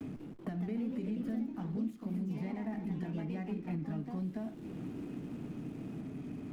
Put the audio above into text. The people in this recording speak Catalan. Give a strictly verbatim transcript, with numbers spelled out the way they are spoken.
També l'utilitzen alguns com un gènere intermediari entre el conte